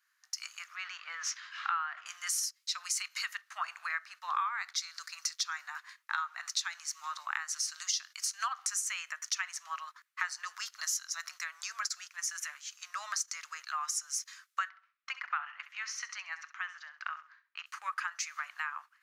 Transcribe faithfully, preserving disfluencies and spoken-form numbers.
It really is uh, in this, shall we say, pivot point where people are actually looking to China um, and the Chinese model as a solution. It's not to say that the Chinese model has no weaknesses. I think there are numerous weaknesses. There are enormous deadweight losses. But think about it. If you're sitting as the president of a poor country right now,